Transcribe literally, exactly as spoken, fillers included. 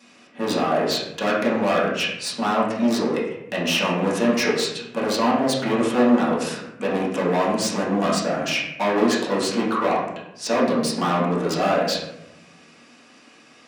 His eyes, dark and large, smiled easily and shone with interest, but his almost beautiful mouth, beneath the long, slim mustache, always closely cropped, seldom smiled with his eyes.